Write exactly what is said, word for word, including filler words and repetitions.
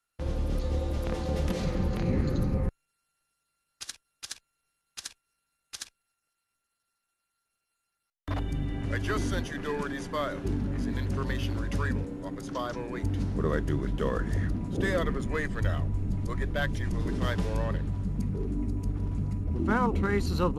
I just sent you Doherty's file. He's in information retrieval, Office five oh eight. What do I do with Doherty? Stay out of his way for now. We'll get back to you when we find more on him. We found traces of